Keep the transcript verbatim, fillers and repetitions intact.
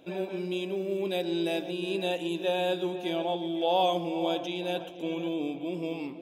المؤمنون الذين إذا ذكر الله وجلت قلوبهم